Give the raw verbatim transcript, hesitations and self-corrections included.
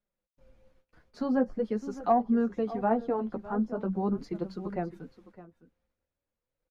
Zusätzlich ist es auch möglich, weiche und gepanzerte Bodenziele zu bekämpfen.